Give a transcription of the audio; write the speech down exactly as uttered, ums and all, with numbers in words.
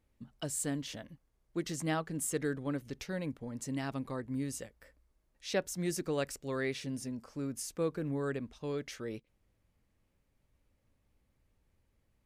Ascension, which is now considered one of the turning points in avant-garde music. Shep's musical explorations include spoken word and poetry,